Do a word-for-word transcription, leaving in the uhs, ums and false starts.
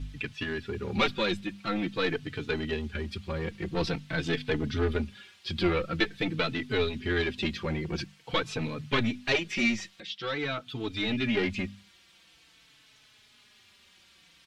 take it seriously at all. Most players did only played it because they were getting paid to play it. It wasn't as if they were driven to do a, a bit. Think about the early period of T twenty. It was quite similar. By the eighties, Australia, towards the end of the eighties,